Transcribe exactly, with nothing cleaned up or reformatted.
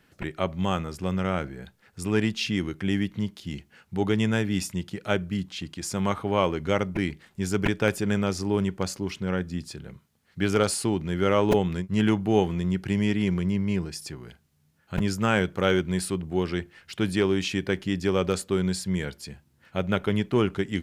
при обмана, злонравия, злоречивы, клеветники, богоненавистники, обидчики, самохвалы, горды, изобретательны на зло, непослушны родителям, безрассудны, вероломны, нелюбовны, непримиримы, немилостивы. Они знают праведный суд Божий, что делающие такие дела достойны смерти. Однако не только их